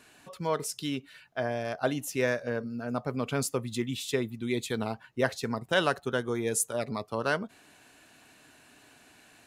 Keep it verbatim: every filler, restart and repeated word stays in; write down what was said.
morski. Alicję na pewno często widzieliście i widujecie na jachcie Martela, którego jest armatorem.